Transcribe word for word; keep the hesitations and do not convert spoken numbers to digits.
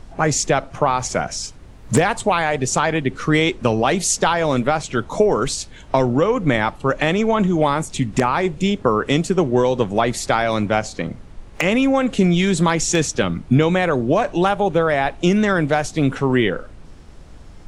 step-by-step process. That's why I decided to create the Lifestyle Investor course, a roadmap for anyone who wants to dive deeper into the world of lifestyle investing. Anyone can use my system, no matter what level they're at in their investing career.